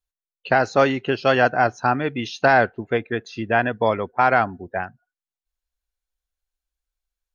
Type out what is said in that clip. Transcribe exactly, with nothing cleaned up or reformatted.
کسایی که شاید از همه بیشتر تو فکر چیدن بال و پرم بودن